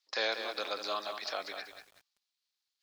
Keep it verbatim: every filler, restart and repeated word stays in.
interno della zona abitabile.